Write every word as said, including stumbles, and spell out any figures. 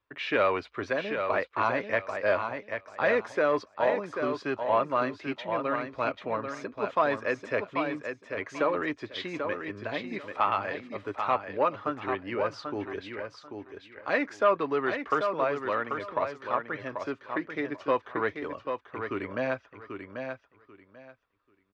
Show is presented show by, is presented I X L. by I X L. I X L's all-inclusive online teaching and learning platform simplifies edtech needs and accelerates achievement in ninety-five of the top one hundred U S school districts. I X L delivers personalized learning across comprehensive pre-K to twelve curriculum, including math, including math, including math.